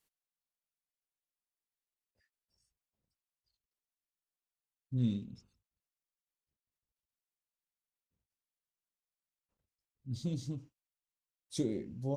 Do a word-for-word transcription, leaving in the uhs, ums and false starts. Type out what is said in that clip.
Hmm. Şu, bu